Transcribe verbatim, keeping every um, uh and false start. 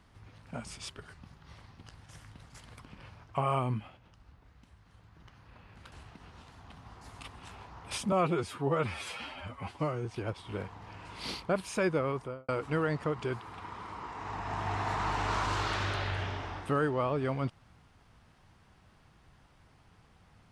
That's the spirit. Um, it's not as wet as it was yesterday. I have to say, though, the new raincoat did very well. Yeoman